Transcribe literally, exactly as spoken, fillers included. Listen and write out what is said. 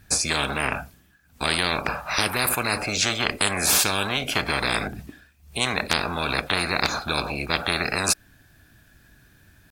یا نه؟ آیا هدف و نتیجه انسانی که دارند این اعمال غیر اخلاقی و غیر انسانی